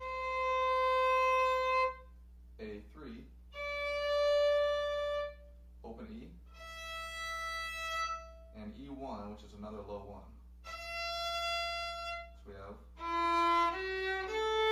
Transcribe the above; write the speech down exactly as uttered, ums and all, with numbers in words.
A three, open E, and E one, which is another low one. So we have